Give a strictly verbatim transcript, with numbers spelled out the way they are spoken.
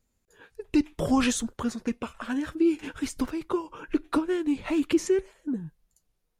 Des projets sont présentés par Alain Hervier, Risto Veiko, Le Conan et Heikki Seren.